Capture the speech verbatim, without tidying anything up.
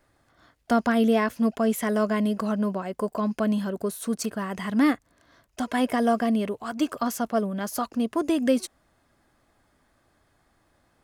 तपाईँले आफ्नो पैसा लगानी गर्नुभएको कम्पनीहरूको सूचीको आधारमा तपाईँका लगानीहरू अधिक असफल हुन सक्ने पो देख्दैछु।